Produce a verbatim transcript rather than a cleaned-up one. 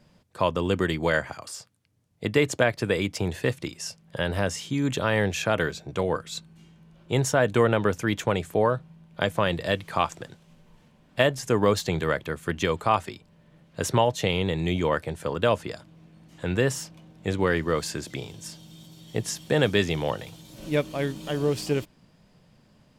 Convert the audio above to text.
called the Liberty Warehouse. It dates back to the eighteen fifties and has huge iron shutters and doors. Inside door number three twenty-four, I find Ed Kaufman. Ed's the roasting director for Joe Coffee, a small chain in New York and Philadelphia. And this is where he roasts his beans. It's been a busy morning. Yep, I, I roasted a